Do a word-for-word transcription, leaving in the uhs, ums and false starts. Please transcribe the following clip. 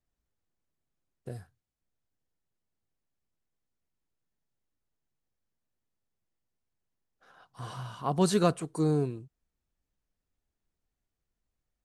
네. 아, 아버지가 조금